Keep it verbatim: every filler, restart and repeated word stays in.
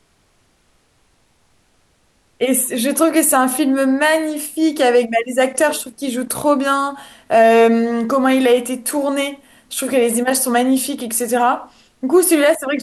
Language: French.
Et c- je trouve que c'est un film magnifique avec bah, les acteurs, je trouve qu'ils jouent trop bien, euh, comment il a été tourné, je trouve que les images sont magnifiques, et cetera. Du coup, celui-là, c'est vrai que